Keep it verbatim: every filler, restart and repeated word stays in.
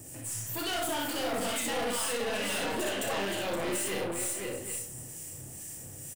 For those on the